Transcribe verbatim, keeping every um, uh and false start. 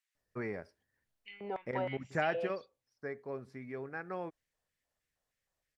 veas. No El puede ser. muchacho se consiguió una novia